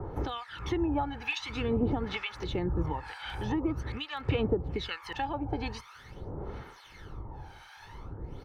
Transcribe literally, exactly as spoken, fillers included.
to trzy miliony dwieście dziewięćdziesiąt dziewięć tysięcy złotych. Żywiec milion pięćset tysięcy. Czechowice-Dziedzictwo